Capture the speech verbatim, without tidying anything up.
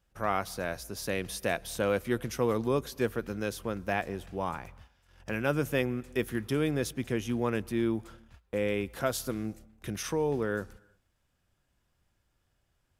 process, the same steps. So if your controller looks different than this one, that is why. And another thing, if you're doing this because you want to do a custom controller,